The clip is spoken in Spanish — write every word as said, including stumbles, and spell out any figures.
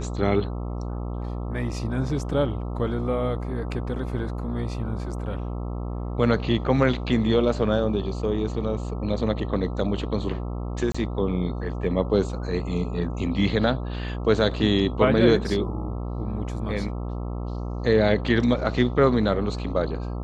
Ancestral. Medicina ancestral. ¿Cuál es la que, a qué te refieres con medicina ancestral? Bueno, aquí como el Quindío, la zona de donde yo estoy, es una, una zona que conecta mucho con sus raíces y con el tema pues eh, eh, indígena. Pues aquí por medio de Quimbaya es tribu, o, o muchos más. en, eh, aquí, aquí predominaron los quimbayas.